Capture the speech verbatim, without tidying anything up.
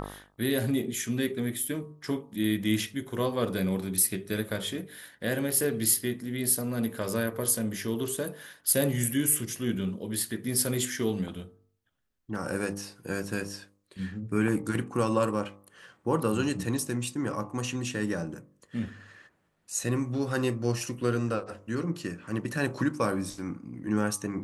Ve yani şunu da eklemek istiyorum. Çok e, değişik bir kural vardı hani orada bisikletlere karşı. Eğer mesela bisikletli bir insanla hani kaza yaparsan bir şey olursa sen yüzde yüz suçluydun. O bisikletli insana hiçbir şey olmuyordu. Ya evet, evet, evet. Hı hı. Böyle garip kurallar var. Bu arada az Hı önce hı. tenis demiştim ya, aklıma şimdi şey geldi. Hı. Senin bu hani boşluklarında diyorum ki hani bir tane kulüp var bizim üniversitenin